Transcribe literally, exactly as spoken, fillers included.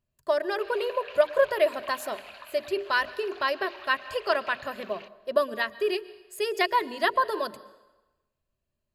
କର୍ଣ୍ଣରକୁ ନେଇ ମୁଁ ପ୍ରକୃତରେ ହତାଶ। ସେଠି ପାର୍କିଂ ପାଇବା କାଠିକର ପାଠ ହେବ, ଏବଂ ରାତିରେ ସେଇ ଜାଗା ନିରାପଦ ମଧ୍ୟ।